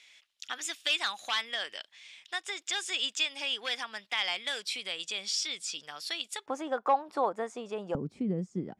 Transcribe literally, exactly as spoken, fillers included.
他们是非常欢乐的，那这就是一件可以为他们带来乐趣的一件事情哦。所以这不是一个工作，这是一件有趣的事啊。